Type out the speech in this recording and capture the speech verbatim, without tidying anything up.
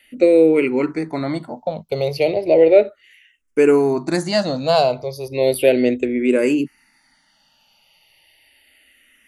El golpe económico, como que mencionas, la verdad, pero tres días no es nada, entonces no es realmente vivir ahí.